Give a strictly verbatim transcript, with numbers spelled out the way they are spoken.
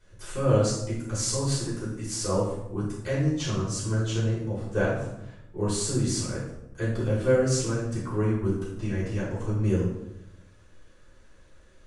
First, it associated itself with any chance mentioning of death or suicide, and to a very slight degree with the idea of a meal.